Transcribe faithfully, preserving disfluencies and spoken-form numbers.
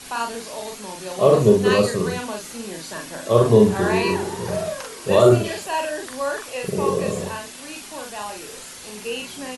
father's Oldsmobile. Well, this is not your grandma's senior center. All right? The senior center's work is focused on three core values: engagement,